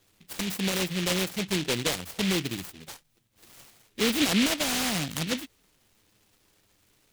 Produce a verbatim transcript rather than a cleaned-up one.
삼십만 원 상당의 상품권과 선물 드리겠습니다. 요즘 엄마가 아버지